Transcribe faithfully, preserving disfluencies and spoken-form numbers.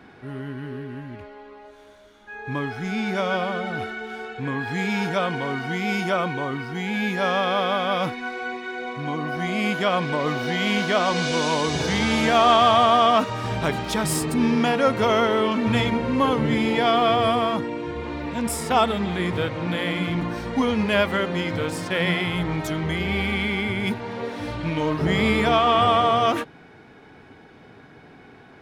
Maria, Maria, Maria, Maria, Maria, Maria, Maria. I've just met a girl named Maria, and suddenly that name will never be the same to me. Maria.